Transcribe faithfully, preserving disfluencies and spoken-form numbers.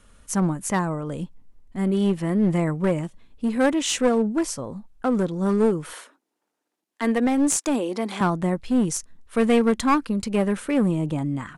somewhat sourly, and even therewith he heard a shrill whistle a little aloof. And the men stayed and held their peace, for they were talking together freely again now.